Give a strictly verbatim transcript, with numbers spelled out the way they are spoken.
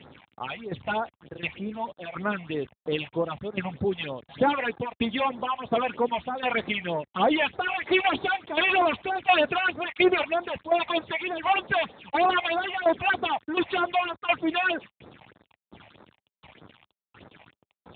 Ahí está Regino Hernández, el corazón en un puño. Se abre el portillón, vamos a ver cómo sale Regino. Ahí está Regino, se han caído los treinta detrás. Regino Hernández puede conseguir el bronce. Ahora medalla de plata, luchando hasta el final.